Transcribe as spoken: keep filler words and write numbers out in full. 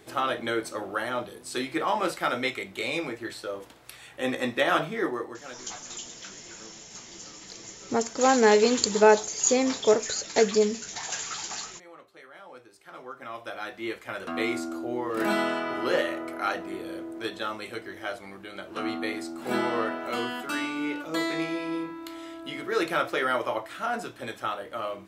tonic notes around it. So you could almost kind of make a game with yourself. And, and down here we're, we're kind of doing... Москва, новинки двадцать семь, корпус один. Working off that idea of kind of the bass chord lick idea that John Lee Hooker has when we're doing that low E bass chord, O three, open E. You could really kind of play around with all kinds of pentatonic um,